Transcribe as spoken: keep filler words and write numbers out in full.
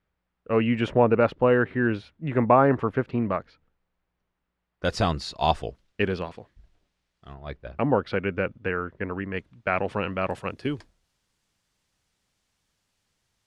Oh, you just want the best player? Here's you can buy him for fifteen bucks. That sounds awful. It is awful. I don't like that. I'm more excited that they're going to remake Battlefront and Battlefront two.